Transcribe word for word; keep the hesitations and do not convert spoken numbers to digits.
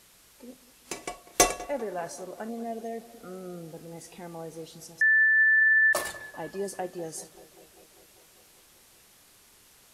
Every last little onion out of there. Mmm, but a nice caramelization sauce. Ideas, ideas.